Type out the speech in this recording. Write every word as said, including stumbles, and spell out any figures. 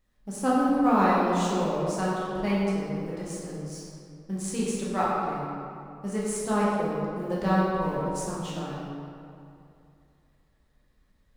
A sudden cry on the shore sounded plaintive in the distance, and ceased abruptly, as if stifled in the downpour of sunshine.